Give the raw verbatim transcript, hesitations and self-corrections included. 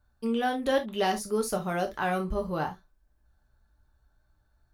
ইংলণ্ডত Glasgow চহৰত আৰম্ভ হোৱা